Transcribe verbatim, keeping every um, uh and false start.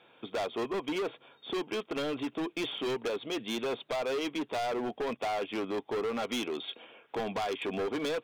das rodovias sobre o trânsito e sobre as medidas para evitar o contágio do coronavírus. Com baixo movimento,